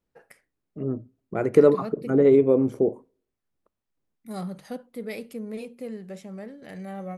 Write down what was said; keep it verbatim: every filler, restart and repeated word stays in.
مم. بعد كده بقى هتحط احط عليها ايه بقى من فوق؟ اه هتحط باقي كمية البشاميل، لان انا